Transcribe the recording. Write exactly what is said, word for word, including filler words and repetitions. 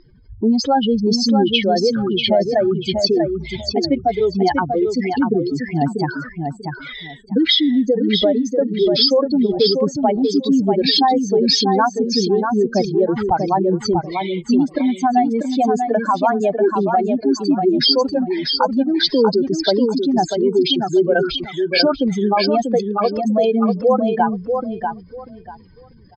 Унесла жизни семи человек, включая троих детей. А теперь подробнее об этих и других новостях. Бывший лидер лейбористов Билл Шортон уходит из политики и завершает свою семнадцатилетнюю карьеру в парламенте. Министр национальной схемы страхования по инвалидности Билл Шортон объявил, что уйдет из политики на следующих выборах. Шортон занимал место Мэриан Борнига.